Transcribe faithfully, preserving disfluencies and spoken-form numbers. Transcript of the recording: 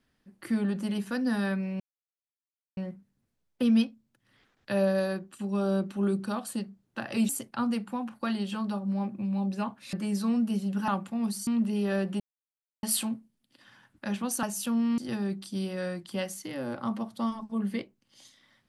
que le téléphone euh, aimé euh, pour, euh, pour le corps. C'est pas- et c'est un des points pourquoi les gens dorment moins, moins bien. Des ondes, des vibrations, un point aussi des, euh, des vibrations. Euh, je pense que c'est une question euh, qui est, euh, qui est assez euh, important à relever.